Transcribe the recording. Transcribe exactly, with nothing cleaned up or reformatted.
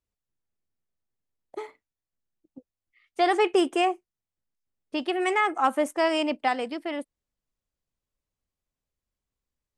चलो फिर ठीक है। ठीक है फिर मैं ना ऑफिस का ये निपटा लेती हूँ फिर।